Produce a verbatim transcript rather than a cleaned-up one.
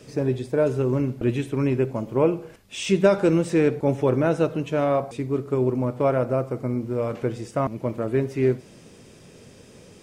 Se înregistrează în Registrul Unic de Control și dacă nu se conformează, atunci sigur că următoarea dată când ar persista în contravenție